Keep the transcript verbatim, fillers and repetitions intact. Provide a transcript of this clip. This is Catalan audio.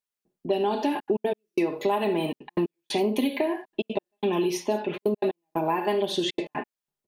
Denota una visió clarament androcèntrica i paternalista profundament arrelada en la societat.